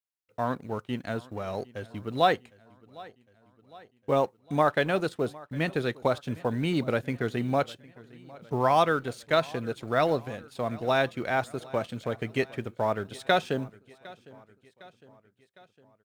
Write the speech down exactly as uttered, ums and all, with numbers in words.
aren't working as well as you would like? Well, Mark, I know this was meant as a question for me, but I think there's a much broader discussion that's relevant. So I'm glad you asked this question so I could get to the broader discussion.